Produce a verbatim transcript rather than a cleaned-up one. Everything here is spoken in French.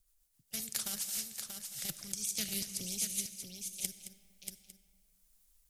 Pencroff répondit Cyrus Smith.